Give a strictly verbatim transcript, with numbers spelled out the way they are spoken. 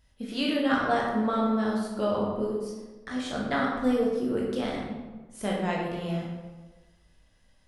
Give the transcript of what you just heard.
If you do not let the Mamma mouse go, Boots, I shall not play with you again," said Raggedy Ann.